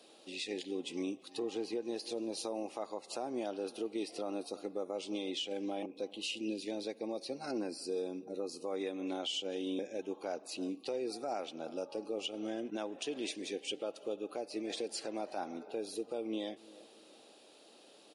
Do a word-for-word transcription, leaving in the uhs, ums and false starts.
dzisiaj z ludźmi, którzy z jednej strony są fachowcami, ale z drugiej strony, co chyba ważniejsze, mają taki silny związek emocjonalny z rozwojem naszej edukacji. To jest ważne, dlatego że my nauczyliśmy się w przypadku edukacji myśleć schematami. To jest zupełnie